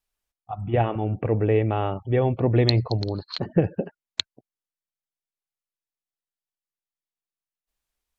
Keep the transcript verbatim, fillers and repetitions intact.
Abbiamo un problema, abbiamo un problema in comune.